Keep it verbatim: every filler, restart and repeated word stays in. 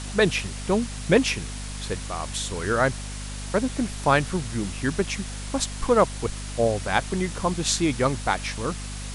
Mention it. Don't mention it, said Bob Sawyer. I'm rather confined for room here, but you must put up with all that when you come to see a young bachelor.